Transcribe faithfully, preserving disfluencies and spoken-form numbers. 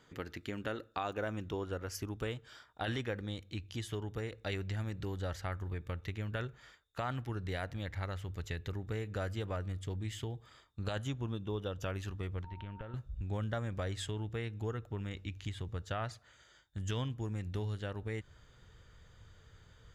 प्रति क्विंटल, आगरा में दो हज़ार अस्सी रुपये, अलीगढ़ में इक्कीस सौ रुपये, अयोध्या में दो हज़ार साठ रुपये प्रति क्विंटल, कानपुर देहात में अठारह सौ पचहत्तर रुपये, गाजियाबाद में चौबीस सौ, गाजीपुर में दो हज़ार चालीस रुपये प्रति क्विंटल, गोंडा में बाईस सौ रुपये, गोरखपुर में इक्कीस सौ पचास, जौनपुर में दो हज़ार रुपये।